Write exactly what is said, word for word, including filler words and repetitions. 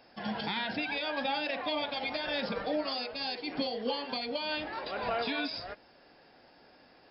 Así que vamos a ver, escojan capitanes, uno de cada equipo, one by one. Choose.